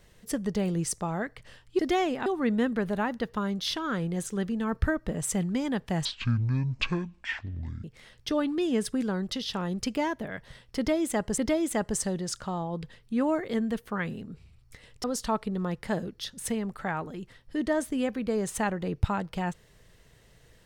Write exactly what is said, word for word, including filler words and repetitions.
of the Daily Spark. Today, you'll remember that I've defined shine as living our purpose and manifesting intentionally. Join me as we learn to shine together. Today's episode, today's episode is called You're in the Frame. I was talking to my coach, Sam Crowley, who does the Every Day is Saturday podcast.